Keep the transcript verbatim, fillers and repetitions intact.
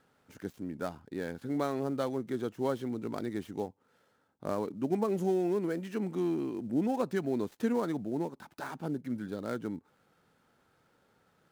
좋겠습니다. 예, 생방한다고 이렇게 저 좋아하시는 분들 많이 계시고, 아, 녹음 방송은 왠지 좀 그 모노 같아요, 모노. 스테레오 아니고 모노가 답답한 느낌 들잖아요. 좀